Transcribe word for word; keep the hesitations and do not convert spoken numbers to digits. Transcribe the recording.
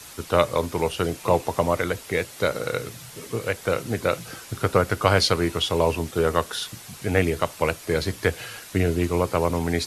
jota on tulossa niin kauppakamarillekin, että, että mitä, nyt katsoin, että kahdessa viikossa lausuntoja kaksi, neljä kappaletta ja sitten viime viikolla tavannut ministeri